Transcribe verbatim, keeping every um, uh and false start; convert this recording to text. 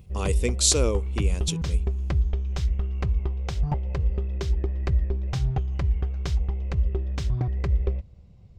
"I think so," he answered me.